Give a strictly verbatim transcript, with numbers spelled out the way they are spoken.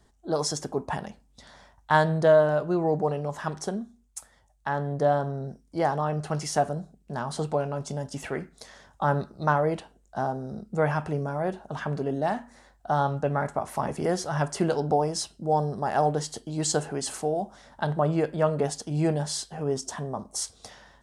little sister called Penny. And uh, we were all born in Northampton. And um, yeah, and I'm twenty-seven now, so I was born in nineteen ninety-three. I'm married, um, very happily married, alhamdulillah. Um, been married for about five years. I have two little boys. One, my eldest, Yusuf, who is four, and my youngest, Yunus, who is ten months.